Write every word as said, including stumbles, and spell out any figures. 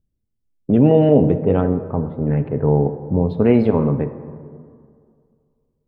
自分ももうベテランかもしれないけど、もうそれ以上のベ、